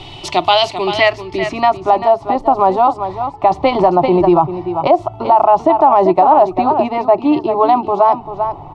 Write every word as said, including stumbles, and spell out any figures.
Escapades, concerts, piscines, platges, festes majors, castells, en definitiva. És la recepta màgica de l'estiu i des d'aquí hi volem posar